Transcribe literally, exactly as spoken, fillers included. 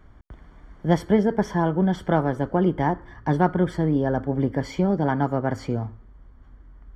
Després de passar algunes proves de qualitat, es va procedir a la publicació de la nova versió.